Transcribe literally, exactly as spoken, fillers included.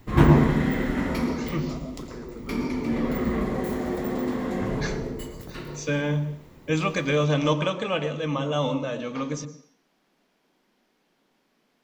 Sí, es lo que te digo, o sea, no creo que lo haría de mala onda, yo creo que sí.